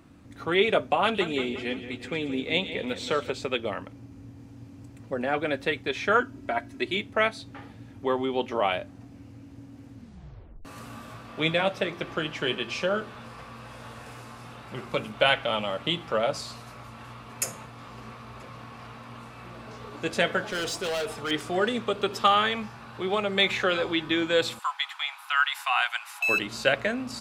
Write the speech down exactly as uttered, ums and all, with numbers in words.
create a bonding agent between the ink and the surface of the garment. We're now going to take this shirt back to the heat press where we will dry it. We now take the pre-treated shirt, we put it back on our heat press. The temperature is still at three forty, but the time, we want to make sure that we do this for between thirty-five and forty seconds.